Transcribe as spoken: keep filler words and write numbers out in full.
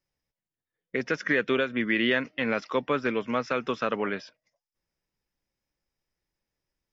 Estas criaturas vivirían en las copas de los más altos árboles.